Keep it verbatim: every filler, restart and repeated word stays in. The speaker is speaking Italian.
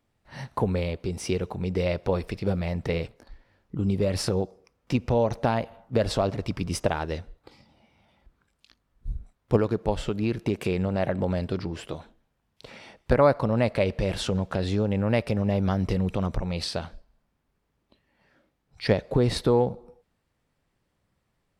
come pensiero, come idee, poi effettivamente l'universo ti porta verso altri tipi di strade. Quello che posso dirti è che non era il momento giusto. Però ecco, non è che hai perso un'occasione, non è che non hai mantenuto una promessa. Cioè, questo